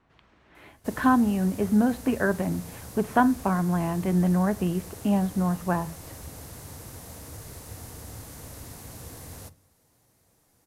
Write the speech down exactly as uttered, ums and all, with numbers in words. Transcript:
The commune is mostly urban, with some farmland in the northeast and northwest.